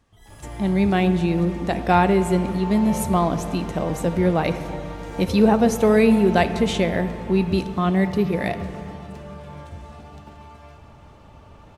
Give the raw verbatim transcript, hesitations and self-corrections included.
And remind you that God is in even the smallest details of your life. If you have a story you'd like to share, we'd be honored to hear it.